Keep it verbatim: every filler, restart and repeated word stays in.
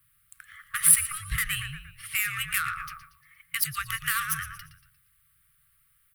A single penny fairly got is worth a thousand.